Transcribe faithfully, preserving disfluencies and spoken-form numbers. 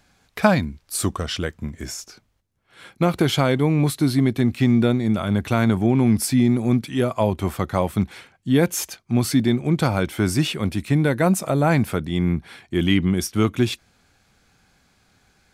kein Zuckerschlecken ist. Nach der Scheidung musste sie mit den Kindern in eine kleine Wohnung ziehen und ihr Auto verkaufen. Jetzt muss sie den Unterhalt für sich und die Kinder ganz allein verdienen. Ihr Leben ist wirklich